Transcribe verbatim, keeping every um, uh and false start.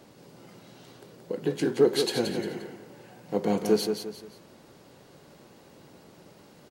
What did your books tell you about this?